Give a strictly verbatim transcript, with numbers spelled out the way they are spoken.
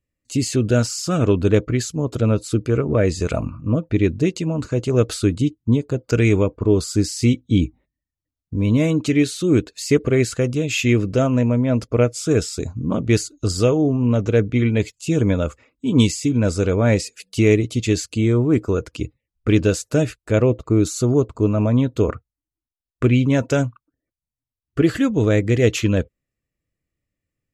идти сюда Сару для присмотра над супервайзером, но перед этим он хотел обсудить некоторые вопросы с ИИ. «Меня интересуют все происходящие в данный момент процессы, но без заумно-дробильных терминов и не сильно зарываясь в теоретические выкладки. Предоставь короткую сводку на монитор». «Принято». Прихлебывая горячий напиток,